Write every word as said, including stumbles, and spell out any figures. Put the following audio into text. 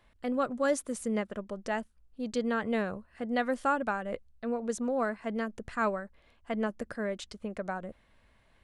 And what was this inevitable death? He did not know, had never thought about it, and what was more, had not the power, had not the courage to think about it.